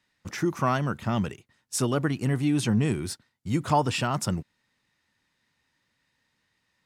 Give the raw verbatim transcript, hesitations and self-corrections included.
True crime or comedy, celebrity interviews or news, you call the shots on